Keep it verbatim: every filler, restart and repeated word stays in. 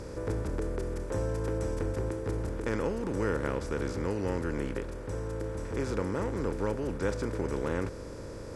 An old warehouse that is no longer needed. Is it a mountain of rubble destined for the land?